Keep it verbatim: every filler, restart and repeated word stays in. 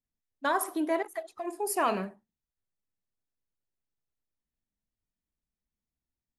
Nossa, que interessante como funciona.